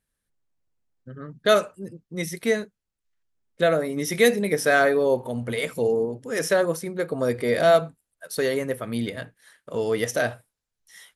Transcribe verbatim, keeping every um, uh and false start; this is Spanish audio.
Ujú. Claro, ni, ni siquiera, claro, y ni siquiera tiene que ser algo complejo. Puede ser algo simple como de que, ah, soy alguien de familia, o ya está.